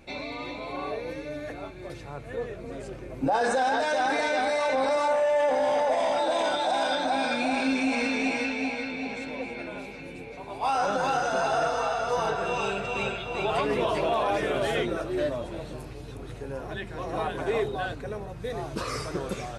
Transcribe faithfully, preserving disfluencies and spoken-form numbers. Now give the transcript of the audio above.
كلام ربنا